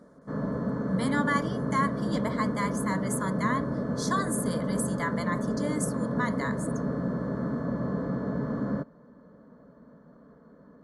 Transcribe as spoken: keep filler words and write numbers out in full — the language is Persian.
بنابراین در پی به حداکثر رساندن شانس رسیدن به نتیجه سودمند است.